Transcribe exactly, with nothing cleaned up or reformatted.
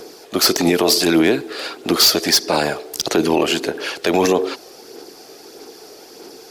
Duch Svätý nerozdeľuje, Duch Svätý spája. A to je dôležité. Tak možno